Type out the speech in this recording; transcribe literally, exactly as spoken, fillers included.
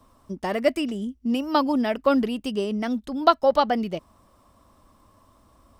ತರಗತಿಲಿ ನಿಮ್ ಮಗು ನಡ್ಕೊಂಡ್ ರೀತಿಗೆ ನಂಗ್ ತುಂಬಾ ಕೋಪ ಬಂದಿದೆ.